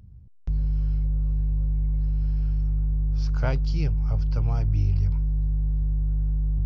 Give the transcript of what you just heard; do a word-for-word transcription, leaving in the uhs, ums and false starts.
с каким автомобилем?